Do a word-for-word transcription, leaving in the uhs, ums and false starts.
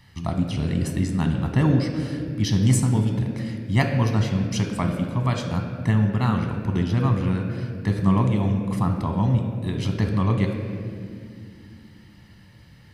Dawid, że jesteś z nami. Mateusz pisze niesamowite. Jak można się przekwalifikować na tę branżę? Podejrzewam, że technologią kwantową, że technologia